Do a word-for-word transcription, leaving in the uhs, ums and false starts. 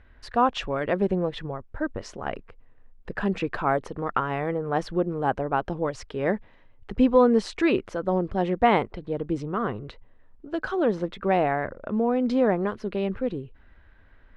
Scotchward, everything looked more purpose-like. The country carts had more iron and less wooden leather about the horse gear. The people in the streets, although in pleasure bent, had yet a busy mind. The colours looked grayer, more endearing, not so gay and pretty.